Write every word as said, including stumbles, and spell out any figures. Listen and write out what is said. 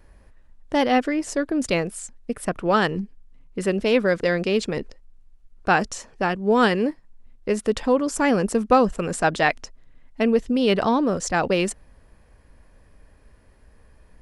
that every circumstance, except one, is in favor of their engagement, but that one is the total silence of both on the subject, and with me it almost outweighs